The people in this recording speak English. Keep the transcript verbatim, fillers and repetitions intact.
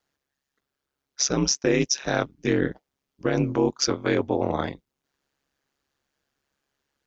Some states have their brand books available online.